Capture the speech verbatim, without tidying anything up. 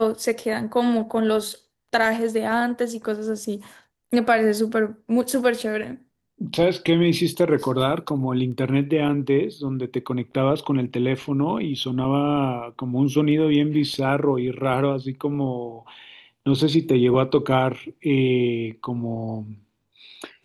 se quedan como con los trajes de antes y cosas así. Me parece súper, muy, súper chévere. ¿Sabes qué me hiciste recordar? Como el internet de antes, donde te conectabas con el teléfono y sonaba como un sonido bien bizarro y raro, así como, no sé si te llegó a tocar eh, como